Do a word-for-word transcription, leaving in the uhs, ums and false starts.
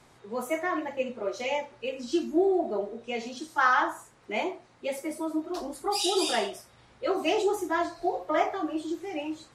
você tá ali naquele projeto, eles divulgam o que a gente faz, né? E as pessoas nos procuram para isso. Eu vejo uma cidade completamente diferente.